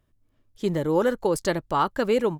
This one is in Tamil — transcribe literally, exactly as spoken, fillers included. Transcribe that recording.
இந்த ரோலர் கோஸ்டர பாக்கவே ரொம்ப